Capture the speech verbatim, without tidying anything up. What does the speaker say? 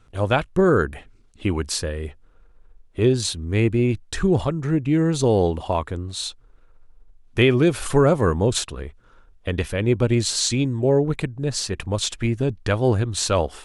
"Now that bird," he would say, "is maybe two hundred years old, Hawkins. They live forever mostly, and if anybody's seen more wickedness, it must be the devil himself."